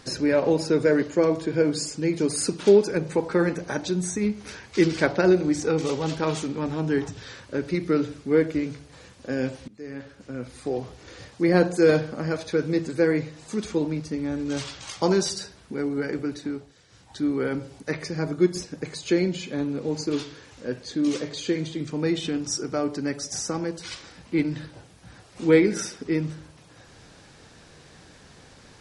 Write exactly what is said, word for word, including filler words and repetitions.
We are also very proud to host NATO's support and procurement agency in Kapellen with over one thousand one hundred uh, people working uh, there uh, for. We had, uh, I have to admit, a very fruitful meeting and uh, honest, where we were able to to um, ex- have a good exchange and also uh, to exchange information about the next summit in Wales in